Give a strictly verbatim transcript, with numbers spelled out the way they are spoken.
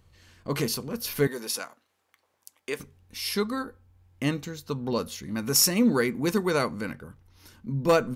Okay, so let's figure this out. If sugar enters the bloodstream at the same rate with or without vinegar, but